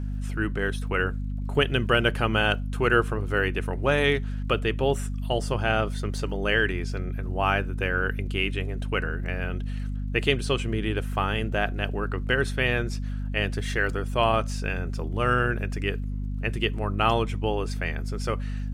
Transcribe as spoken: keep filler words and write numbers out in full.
through Bear's Twitter. Quentin and Brenda come at Twitter from a very different way, but they both also have some similarities in, in why that they're engaging in Twitter. And they came to social media to find that network of Bears fans and to share their thoughts and to learn and to get and to get more knowledgeable as fans. And so